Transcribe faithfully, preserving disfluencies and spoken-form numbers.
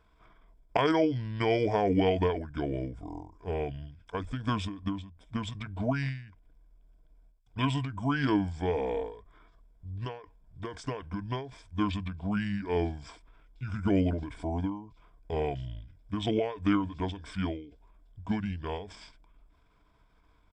I don't know how well that would go over. Um, I think there's a there's a there's a degree there's a degree of uh, not that's not good enough. There's a degree of you could go a little bit further. Um, there's a lot there that doesn't feel good enough.